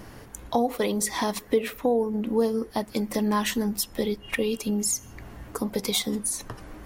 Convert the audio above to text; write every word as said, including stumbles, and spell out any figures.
Offerings have performed well at international spirit ratings competitions.